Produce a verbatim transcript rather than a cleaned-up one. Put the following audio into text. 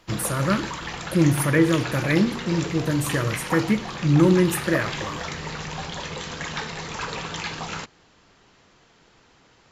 L'alçada confereix al terreny un potencial estètic no menyspreable.